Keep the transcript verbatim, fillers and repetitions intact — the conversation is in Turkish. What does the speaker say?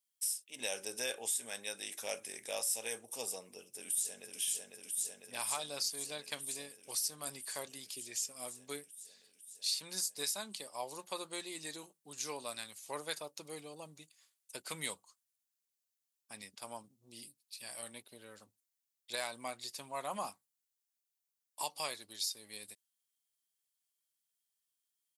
İleride de Osimhen ya da Icardi Galatasaray'a bu kazandırdı üç senedir, üç senedir, üç senedir. Ya hala söylerken bile Osimhen Icardi ikilisi abi bu. Şimdi desem ki Avrupa'da böyle ileri ucu olan hani forvet hattı böyle olan bir takım yok. Hani tamam bir yani örnek veriyorum. Real Madrid'in var ama apayrı bir seviyede.